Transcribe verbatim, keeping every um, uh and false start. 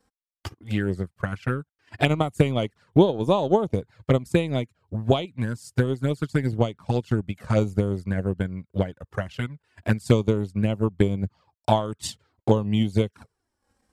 years of pressure. And I'm not saying like, well, it was all worth it, but I'm saying like whiteness, there is no such thing as white culture because there's never been white oppression. And so there's never been art or music